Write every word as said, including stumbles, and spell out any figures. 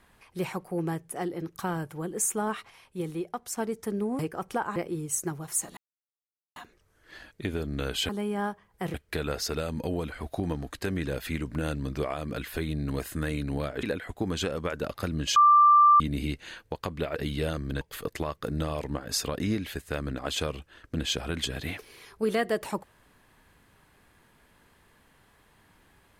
لحكومة الإنقاذ والإصلاح يلي أبصرت النور. هيك أطلق رئيس نواف سلام. إذن شكل سلام أول حكومة مكتملة في لبنان منذ عام ألفين واثنين وعشرين. الحكومة جاء بعد أقل من شهرين وقبل أيام من إطلاق النار مع إسرائيل في الثامن عشر من الشهر الجاري. ولادة حكومة